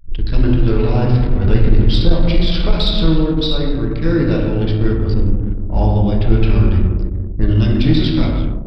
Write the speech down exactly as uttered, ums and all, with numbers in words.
to come into their life where they can accept Jesus Christ as their Lord and Savior and carry that Holy Spirit with them all the way to eternity. In the name of Jesus Christ.